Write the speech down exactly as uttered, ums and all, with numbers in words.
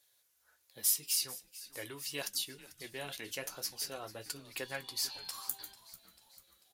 La section La Louvière-Thieu héberge les quatre ascenseurs à bateaux du canal du Centre.